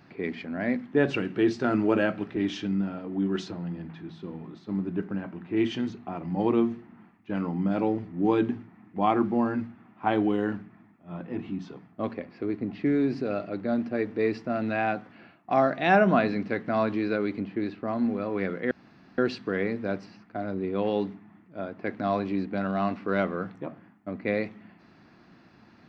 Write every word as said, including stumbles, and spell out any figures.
application, right? That's right, based on what application uh, we were selling into. So some of the different applications: automotive, general metal, wood, waterborne, highware, uh, adhesive. Okay, so we can choose a, a gun type based on that. Our atomizing technologies that we can choose from, well, we have air, air spray. That's kind of the old uh, technology, has been around forever. Yep. Okay.